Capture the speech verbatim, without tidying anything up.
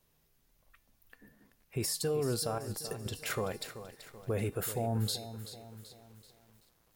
He still resides in Detroit, where he performs